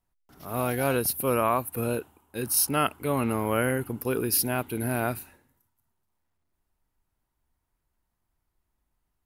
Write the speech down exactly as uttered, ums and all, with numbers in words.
Oh, I got its foot off, but it's not going nowhere. Completely snapped in half.